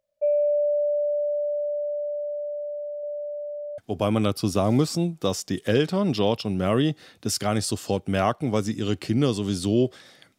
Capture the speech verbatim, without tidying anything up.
Wobei man dazu sagen müssen, dass die Eltern, George und Mary, das gar nicht sofort merken, weil sie ihre Kinder sowieso